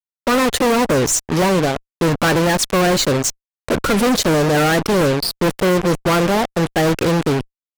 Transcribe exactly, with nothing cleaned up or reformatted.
One or two others, younger, with budding aspirations, but provincial in their ideals, were filled with wonder and vague envy.